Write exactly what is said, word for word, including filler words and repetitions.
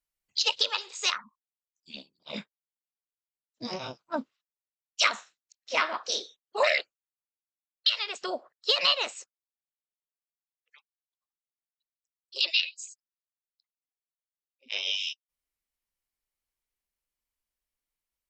Jackie maldición. Dios, ¿qué hago aquí? ¿Quién eres tú? ¿Quién eres? ¿Quién eres?